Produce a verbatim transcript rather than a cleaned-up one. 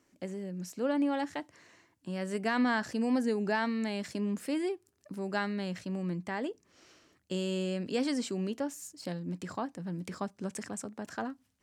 איזה מסלול אני הולכת. אז זה גם, החימום הזה הוא גם חימום פיזי, והוא גם חימום מנטלי. יש איזשהו מיתוס של מתיחות, אבל מתיחות לא צריך לעשות בהתחלה.